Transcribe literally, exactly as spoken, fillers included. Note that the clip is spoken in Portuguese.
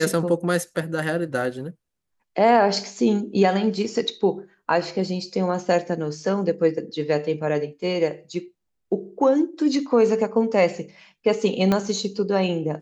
Essa é um Tipo, pouco mais perto da realidade, né? é, acho que sim. E além disso, é, tipo, acho que a gente tem uma certa noção, depois de ver a temporada inteira, de o quanto de coisa que acontece. Porque assim, eu não assisti tudo ainda,